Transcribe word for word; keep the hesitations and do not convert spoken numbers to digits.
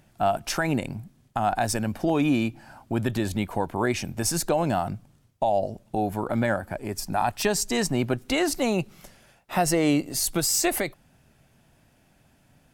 uh, training uh, as an employee with the Disney Corporation. This is going on all over America. It's not just Disney, but Disney has a specific